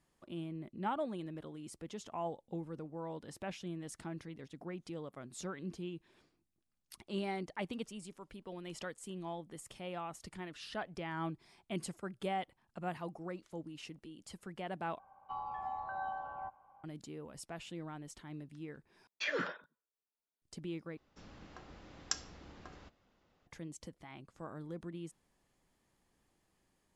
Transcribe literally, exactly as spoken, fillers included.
in not only in the Middle East, but just all over the world, especially in this country. There's a great deal of uncertainty. And I think it's easy for people when they start seeing all of this chaos to kind of shut down and to forget about how grateful we should be, to forget about what we want to do, especially around this time of year, to be a great veterans to thank for our liberties.